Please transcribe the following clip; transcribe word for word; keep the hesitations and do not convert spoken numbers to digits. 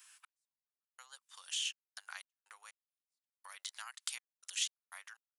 Her lip push, the night underway, for I did not care whether she cried or not.